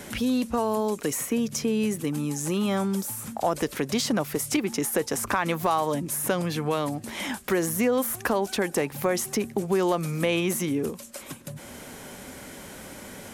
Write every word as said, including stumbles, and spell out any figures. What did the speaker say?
people, the cities, the museums, or the traditional festivities such as Carnival and São João, Brazil's cultural diversity will amaze you.